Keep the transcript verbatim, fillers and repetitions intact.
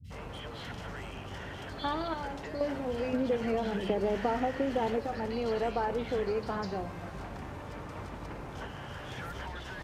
हाँ, कोई मूवी ही देखने का मन कर रहा है, बाहर कहीं जाने का मन नहीं हो रहा, बारिश हो रही है, कहाँ जाऊँ?